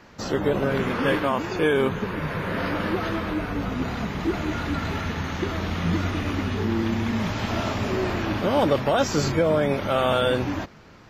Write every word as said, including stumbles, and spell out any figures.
They're getting ready to take off too. Oh, the bus is going on.